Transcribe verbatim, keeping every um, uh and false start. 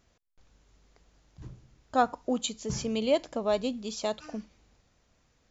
как учится семилетка водить десятку